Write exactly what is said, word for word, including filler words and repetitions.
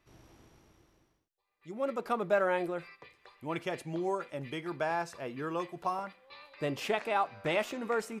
You want to become a better angler? You want to catch more and bigger bass at your local pond? Then check out Bass University